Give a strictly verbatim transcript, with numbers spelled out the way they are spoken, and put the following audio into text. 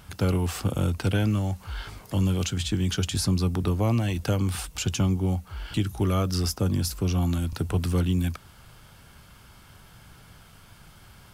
hektarów terenu. One oczywiście w większości są zabudowane i tam w przeciągu kilku lat zostanie stworzone te podwaliny.